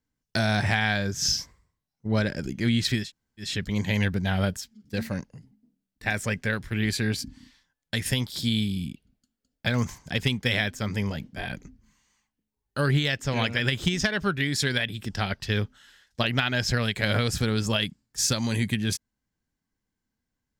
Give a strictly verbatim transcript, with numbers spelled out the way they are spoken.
uh, has what it used to be the shipping container, but now that's different. It has like their producers. I think he, I don't, I think they had something like that, or he had something yeah. like that. Like he's had a producer that he could talk to, like not necessarily co-host, but it was like someone who could just